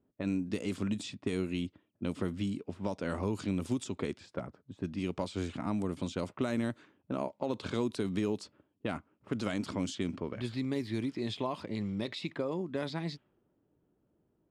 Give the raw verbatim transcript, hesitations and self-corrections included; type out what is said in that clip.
en de evolutietheorie en over wie of wat er hoger in de voedselketen staat. Dus de dieren passen zich aan, worden vanzelf kleiner en al, al het grote wild ja, verdwijnt gewoon simpelweg. Dus die meteorietinslag in Mexico, daar zijn ze